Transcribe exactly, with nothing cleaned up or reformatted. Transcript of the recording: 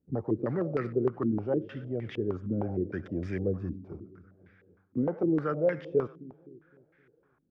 находится, а может даже далеко лежащий ген через дальние такие взаимодействия. Поэтому задача сейчас